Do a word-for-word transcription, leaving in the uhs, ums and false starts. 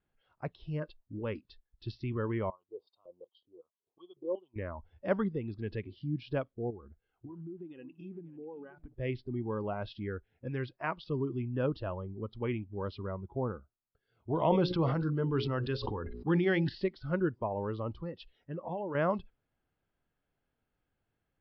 I can't wait to see where we are this time next year. We have a building now. Everything is going to take a huge step forward. We're moving at an even more rapid pace than we were last year, and there's absolutely no telling what's waiting for us around the corner. We're almost to one hundred members in our Discord. We're nearing six hundred followers on Twitch, and all around,